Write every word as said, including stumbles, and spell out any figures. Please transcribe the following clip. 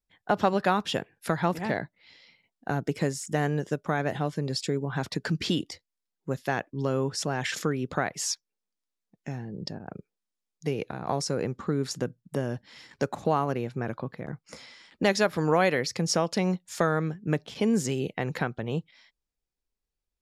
a public option for healthcare, yeah. uh, because then the private health industry will have to compete with that low slash free price. And um, they uh, also improves the, the, the quality of medical care. Next up from Reuters, consulting firm McKinsey and Company